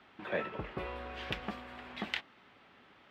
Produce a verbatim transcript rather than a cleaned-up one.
Incredible.